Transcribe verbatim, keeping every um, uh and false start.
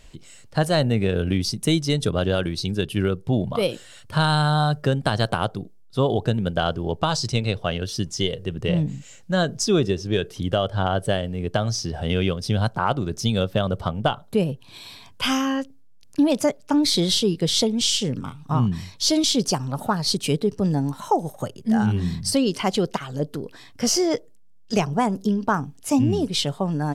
他在那个旅行这一间酒吧就叫旅行者俱乐部嘛，对，他跟大家打赌说我跟你们打赌我八十天可以环游世界，对不对、嗯、那志伟姐是不是有提到他在那个当时很有勇气，因为他打赌的金额非常的庞大。对，他因为在当时是一个绅士嘛、哦嗯、绅士讲的话是绝对不能后悔的、嗯、所以他就打了赌。可是两万英镑在那个时候呢、